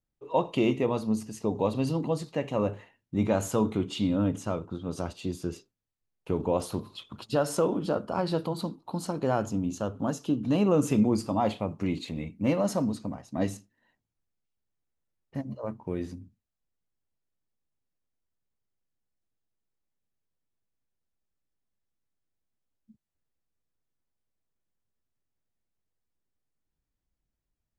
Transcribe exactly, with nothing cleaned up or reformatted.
Ok, tem umas músicas que eu gosto, mas eu não consigo ter aquela ligação que eu tinha antes, sabe, com os meus artistas que eu gosto, tipo, que já são, já tá, já estão são consagrados em mim, sabe? Por mais que nem lancem música mais pra Britney, nem lança música mais, mas é aquela coisa.